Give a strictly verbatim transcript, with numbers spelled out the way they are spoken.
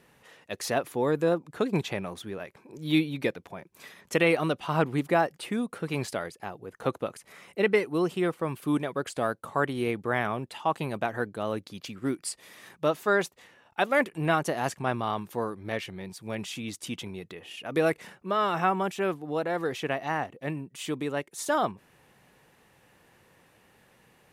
Except for the cooking channels we like. You you get the point. Today on the pod, we've got two cooking stars out with cookbooks. In a bit, we'll hear from Food Network star Cartier Brown talking about her Gullah Geechee roots. But first, I've learned not to ask my mom for measurements when she's teaching me a dish. I'll be like, Ma, how much of whatever should I add? And she'll be like, some.